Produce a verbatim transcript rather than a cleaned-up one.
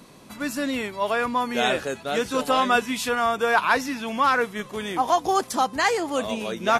بزنیم آقای مامیه. یه دوتا هم از این شنونده‌های عزیز رو معرفی کنیم. آقا قطاب نیاوردی؟ نه